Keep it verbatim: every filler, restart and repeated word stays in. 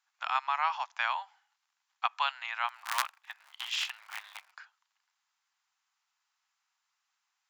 The Amara Hotel, Upper Neram Road and Yishun Green Link.